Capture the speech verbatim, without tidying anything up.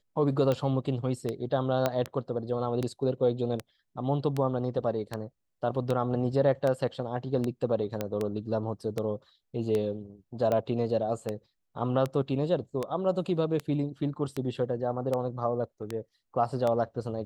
অভিজ্ঞতার সম্মুখীন হয়েছে এটা আমরা অ্যাড করতে পারি। যেমন আমাদের স্কুলের কয়েকজনের মন্তব্য আমরা নিতে পারি এখানে। তারপর ধরো আমরা নিজের একটা সেকশন আর্টিকেল লিখতে পারি এখানে। ধরো লিখলাম হচ্ছে ধরো এই যে উম, যারা টিনেজার আছে, আমরা তো টিনেজার, তো আমরা তো কিভাবে ফিলিং ফিল করছি বিষয়টা, যে আমাদের অনেক ভালো লাগতো যে ক্লাসে যাওয়া লাগতেছে না,